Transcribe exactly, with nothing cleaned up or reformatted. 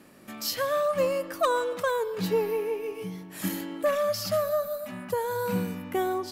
朝你狂奔去大声的告